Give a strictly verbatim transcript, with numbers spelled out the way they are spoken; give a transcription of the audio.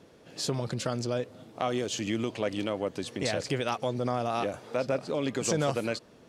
Someone can translate. Oh, yeah, so you look like you know what has been yeah, said. Yeah, let's give it that one, deny like that. Yeah, that, that only goes it's on enough. for the next...